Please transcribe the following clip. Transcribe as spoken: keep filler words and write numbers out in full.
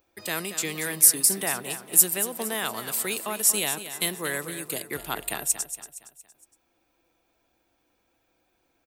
Downey Junior and Susan Downey is available now on the free Odyssey app and wherever you get your podcasts.